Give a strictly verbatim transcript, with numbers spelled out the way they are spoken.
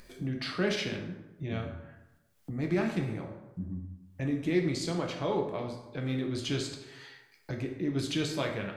nutrition, you know, maybe I can heal. Mm-hmm. And it gave me so much hope. I was, I mean, it was just, it was just like an